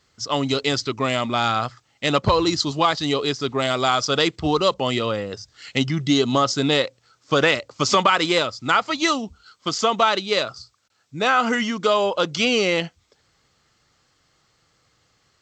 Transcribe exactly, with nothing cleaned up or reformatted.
on your Instagram live, and the police was watching your Instagram live, so they pulled up on your ass, and you did months in that for that, for somebody else, not for you, for somebody else. Now here you go again.